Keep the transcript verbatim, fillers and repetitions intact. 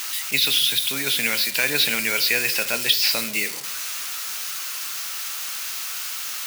Hizo sus estudios universitarios en la Universidad Estatal de San Diego.